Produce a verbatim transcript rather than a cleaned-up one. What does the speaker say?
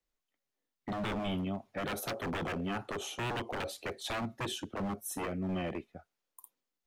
Il dominio era stato guadagnato solo con la schiacciante supremazia numerica.